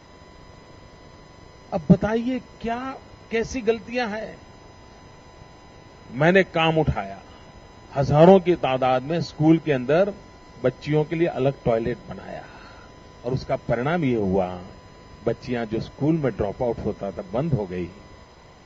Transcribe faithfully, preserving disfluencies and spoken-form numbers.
अब बताइए क्या कैसी गलतियां हैं। मैंने काम उठाया, हजारों की तादाद में स्कूल के अंदर बच्चियों के लिए अलग टॉयलेट बनाया और उसका परिणाम ये हुआ बच्चियां जो स्कूल में ड्रॉप आउट होता था बंद हो गई।